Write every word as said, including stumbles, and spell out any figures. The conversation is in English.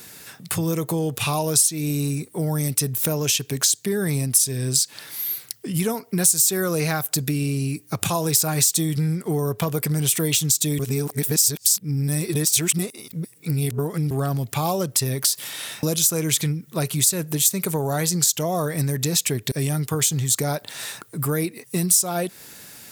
political policy-oriented fellowship experiences, you don't necessarily have to be a poli-sci student or a public administration student in the realm of politics. Legislators can, like you said, just think of a rising star in their district, a young person who's got great insight.